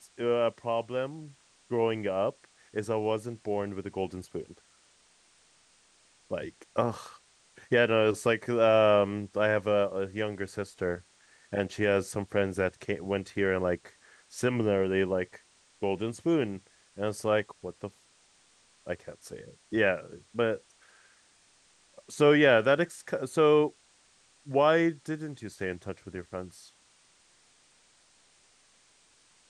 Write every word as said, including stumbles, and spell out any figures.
uh, problem growing up is I wasn't born with a golden spoon. Like, ugh. Yeah, no, it's like um, I have a, a younger sister, and she has some friends that came, went here and like similarly like golden spoon, and it's like, what the? F- I can't say it. Yeah, but so yeah, that ex- so why didn't you stay in touch with your friends?